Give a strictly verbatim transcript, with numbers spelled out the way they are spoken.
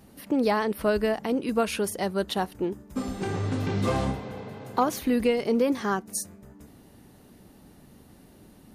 Jahr in Folge einen Überschuss erwirtschaften. Ausflüge in den Harz.